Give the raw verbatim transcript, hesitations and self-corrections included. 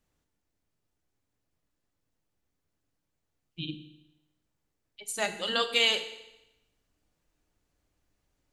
Sí, exacto. Lo que